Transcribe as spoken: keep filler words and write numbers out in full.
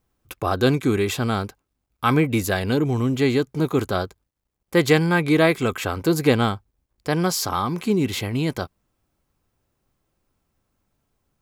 उत्पादन क्युरेशनांत आमी डिझायनर म्हुणून जे यत्न करतात ते जेन्ना गिरायक लक्षांतच घेना तेन्ना सामकी निरशेणी येता.